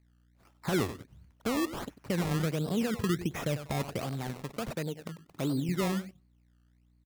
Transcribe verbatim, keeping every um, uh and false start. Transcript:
Hallo, und können unseren Online-Politik-Surfsite für Online- und Softwareentwicklung bei Lisa